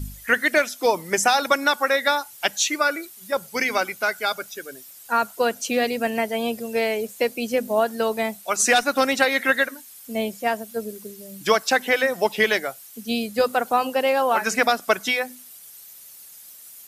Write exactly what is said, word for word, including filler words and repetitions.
Cricketers को मिसाल बनना पड़ेगा, अच्छी वाली या बुरी वाली, ताकि आप अच्छे बने? आपको अच्छी वाली बनना चाहिए, क्योंकि इससे पीछे बहुत लोग हैं। और सियासत होनी चाहिए क्रिकेट में? नहीं, सियासत तो बिल्कुल नहीं। जो अच्छा खेले वो खेलेगा जी, जो परफॉर्म करेगा वो। और जिसके पास पर्ची है